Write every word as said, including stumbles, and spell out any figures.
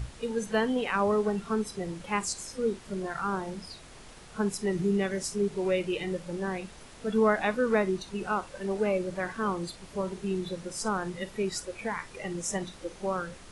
It was then the hour when huntsmen cast sleep from their eyes, huntsmen who never sleep away the end of the night, but who are ever ready to be up and away with their hounds before the beams of the sun efface the track and the scent of the quarry.